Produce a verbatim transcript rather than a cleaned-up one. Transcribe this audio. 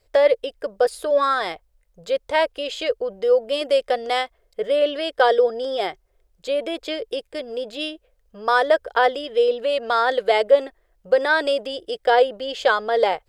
खेतर इक बस्सोआं ऐ जित्थै किश उद्योगें दे कन्नै रेलवे कालोनी ऐ जेह्‌दे च इक निजी मालक आह्‌ली रेलवे माल वैगन बनाने दी इकाई बी शामल ऐ।